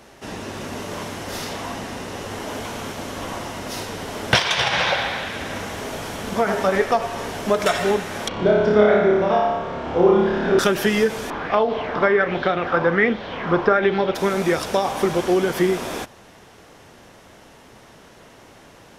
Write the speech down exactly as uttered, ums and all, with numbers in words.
بهاي الطريقة ما تلاحظون لا ارتفاع الغطاء او الخلفية او تغير مكان القدمين، بالتالي ما بتكون عندي اخطاء في البطولة في